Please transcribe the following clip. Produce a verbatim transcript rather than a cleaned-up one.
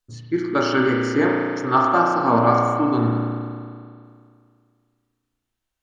Спиртлӗ шӗвексем чунах та сахалрах сутӑннӑ.